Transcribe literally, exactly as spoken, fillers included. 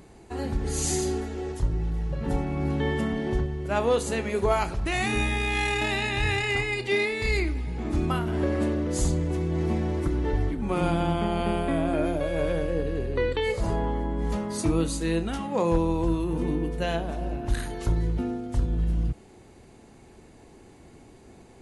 Pra você me guardei demais, demais. Se você não voltar,